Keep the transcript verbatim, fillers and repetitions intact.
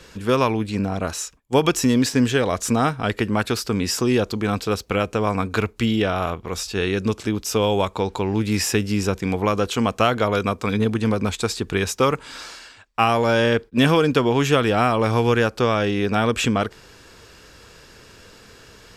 veľa ľudí naraz. Vôbec si nemyslím, že je lacná, aj keď Maťos to myslí a tu by nám teraz prerátával na grpy a proste jednotlivcov a koľko ľudí sedí za tým ovládačom a tak, ale na to nebudem mať našťastie priestor. Ale nehovorím to bohužiaľ ja, ale hovoria to aj najlepší marketing.